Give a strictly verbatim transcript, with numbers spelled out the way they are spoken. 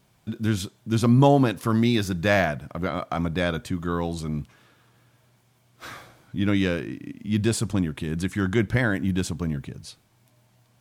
there's there's a moment for me as a dad. I've got, I'm a dad of two girls, and you know, you you discipline your kids. If you're a good parent, you discipline your kids.